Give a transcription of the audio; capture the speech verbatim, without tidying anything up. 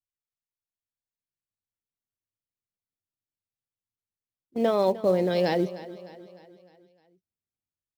No, joven, no, igual.